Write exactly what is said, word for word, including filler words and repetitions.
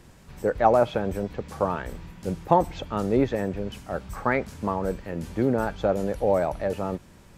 their L S engine to prime. The pumps on these engines are crank mounted and do not set on the oil as on